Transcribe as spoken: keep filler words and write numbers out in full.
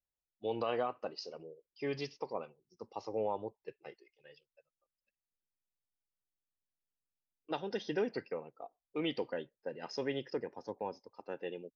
問題があったりしたらもう休日とかでもずっとパソコンは持ってないといけない状態だったんで。な、本当にひどい時はなんか、海とか行ったり遊びに行く時はパソコンはずっと片手に持っ